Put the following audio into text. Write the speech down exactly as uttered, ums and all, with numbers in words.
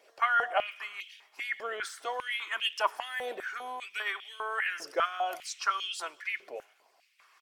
part of the Hebrew story, and it defined who they were as God's chosen people.